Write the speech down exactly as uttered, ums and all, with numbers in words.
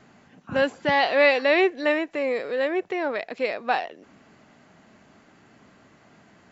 the sad wait let me let me think let me think of it okay but